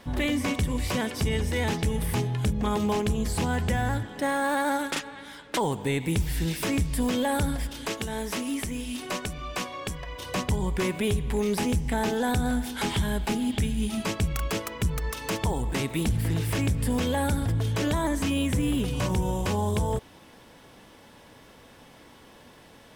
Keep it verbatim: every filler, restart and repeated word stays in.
Penzi tushachezea tufu, mambo ni swadakta. Oh baby, feel free to love, lazizi. Oh baby, pumzika love, habibi. Oh baby, feel free to love, lazizi. Oh, oh, oh.